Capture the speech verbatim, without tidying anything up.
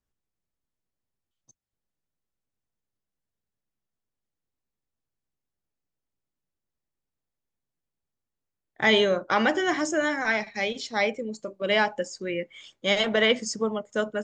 ايوه، عامه انا حاسه ان انا هع- هعيش حياتي مستقبليه على التسويه. يعني أنا بلاقي في السوبر ماركتات